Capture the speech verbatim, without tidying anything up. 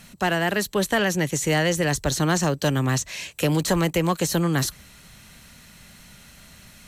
para dar respuesta a las necesidades de las personas autónomas, que mucho me temo que son unas